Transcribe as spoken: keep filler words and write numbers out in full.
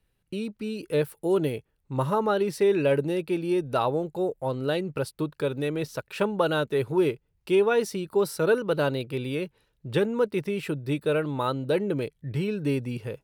EPFO ने महामारी से लड़ने के लिए दावों को ऑनलाइन प्रस्तुत करने में सक्षम बनाते हुए केवाईसी को सरल बनाने के लिए जन्म तिथि शुद्धीकरण मानदंड में ढील दे दी है।